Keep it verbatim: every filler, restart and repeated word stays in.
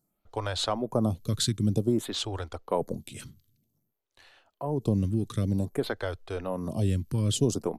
Koneessa on mukana kaksikymmentäviisi suurinta kaupunkia. Auton vuokraaminen kesäkäyttöön on aiempaa suositumpaa.